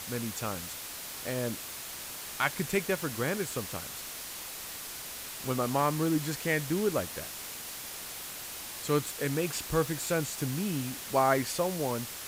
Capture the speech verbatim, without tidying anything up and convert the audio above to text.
many times. And I could take that for granted sometimes, when my mom really just can't do it like that. So it's, it makes perfect sense to me why someone